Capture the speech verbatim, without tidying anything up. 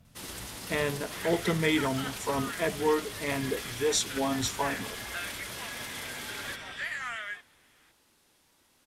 An ultimatum from Edward and this one's final.